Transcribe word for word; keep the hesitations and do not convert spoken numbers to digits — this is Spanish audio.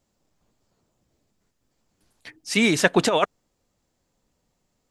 Sí, se ha escuchado harto.